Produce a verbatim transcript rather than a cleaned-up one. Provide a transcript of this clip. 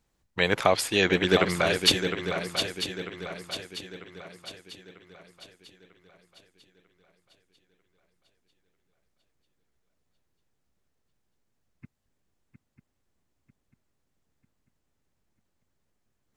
Beni tavsiye edebilirim belki.